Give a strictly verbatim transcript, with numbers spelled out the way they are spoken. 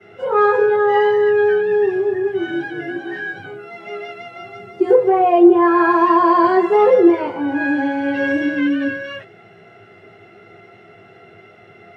Chứ về nhà dối mẹ